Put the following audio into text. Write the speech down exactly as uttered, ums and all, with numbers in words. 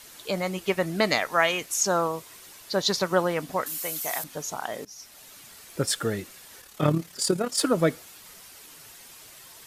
in any given minute, right? So, so it's just a really important thing to emphasize. That's great. Um, so that's sort of like